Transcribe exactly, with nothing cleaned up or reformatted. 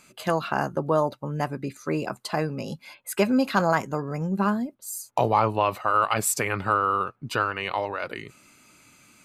kill her, the world will never be free of Tomi. It's giving me kind of like the Ring vibes. Oh, I love her. I stan her journey already.